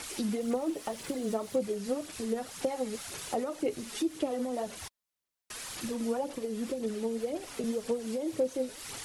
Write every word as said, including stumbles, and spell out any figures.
Ils demandent à ce que les impôts des autres leur servent, alors qu'ils quittent carrément la France. Donc voilà pour les Gitanes de Montgay, et ils reviennent quand c'est